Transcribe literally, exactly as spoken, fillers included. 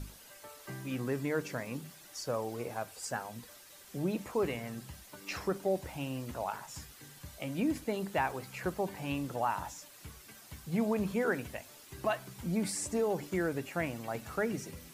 We live near a train, so we have sound. We put in triple pane glass. And you think that with triple pane glass, you wouldn't hear anything, but you still hear the train like crazy.